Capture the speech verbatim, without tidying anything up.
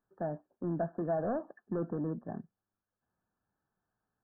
investigadors l'utilitzen.